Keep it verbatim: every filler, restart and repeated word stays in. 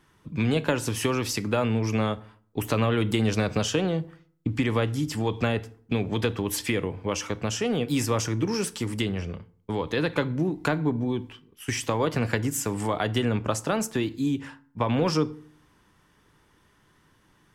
Мне кажется, все же всегда нужно устанавливать денежные отношения и переводить вот на это, ну, вот эту вот сферу ваших отношений из ваших дружеских в денежную. Вот. Это как бы, как бы будет существовать и находиться в отдельном пространстве и поможет